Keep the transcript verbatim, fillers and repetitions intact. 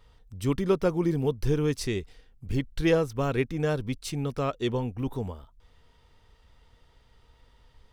জটিলতাগুলির মধ্যে রয়েছে ভিট্রিয়াস বা রেটিনার বিচ্ছিন্নতা এবং গ্লুকোমা।